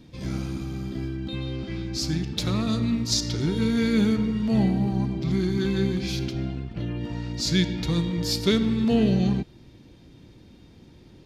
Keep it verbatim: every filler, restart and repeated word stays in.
Sie tanzt im Mondlicht, sie tanzt im Mond.